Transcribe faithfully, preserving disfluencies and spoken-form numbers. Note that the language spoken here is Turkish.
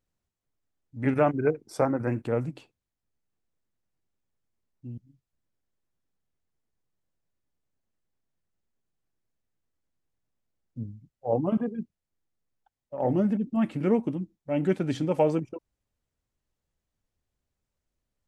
Birdenbire senle denk geldik. Hı. Alman edebiyatı, Alman edebiyatından kimleri okudun? Ben Goethe dışında fazla bir şey